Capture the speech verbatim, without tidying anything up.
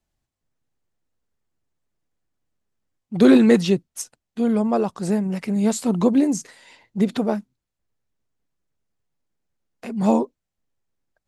دول الميدجت، دول اللي هم الاقزام، لكن يا اسطى الجوبلينز دي بتبقى. ما هو